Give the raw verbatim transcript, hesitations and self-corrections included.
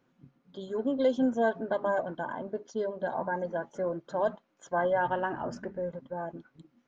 Die Jugendlichen sollten dabei unter Einbeziehung der Organisation Todt zwei Jahre lang ausgebildet werden.